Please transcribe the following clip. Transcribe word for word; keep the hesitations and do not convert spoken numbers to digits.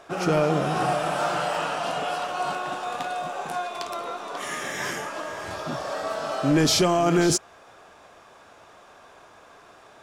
نشان